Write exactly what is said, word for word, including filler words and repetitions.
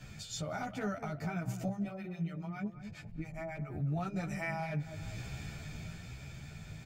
So after uh, kind of formulating in your mind, you had one that had